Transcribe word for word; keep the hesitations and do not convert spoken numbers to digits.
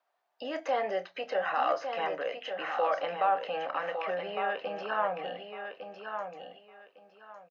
You attended Peterhouse, Cambridge, before embarking on a career in the army.